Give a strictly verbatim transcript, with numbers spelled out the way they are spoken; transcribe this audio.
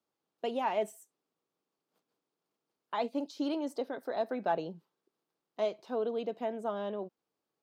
but yeah, it's, I think cheating is different for everybody. It totally depends on